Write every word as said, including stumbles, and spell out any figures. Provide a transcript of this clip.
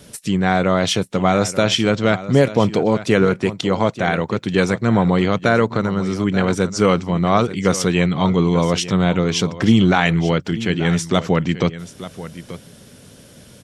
Palesztinára esett a választás, illetve miért pont ott jelölték ki a határokat? Ugye ezek nem a mai határok, hanem ez az úgynevezett zöld vonal. Igaz, hogy én angolul olvastam erről, és ott green line volt, úgyhogy én ezt lefordított.